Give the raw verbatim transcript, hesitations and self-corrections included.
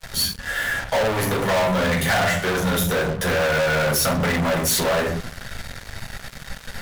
It's always the problem in a cash business that uh, somebody might slide